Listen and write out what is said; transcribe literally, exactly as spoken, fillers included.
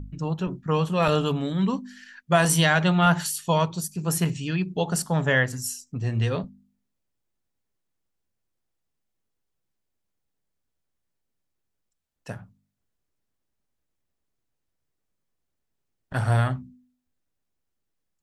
do outro, pro outro lado do mundo, baseado em umas fotos que você viu e poucas conversas, entendeu? Tá. Aham.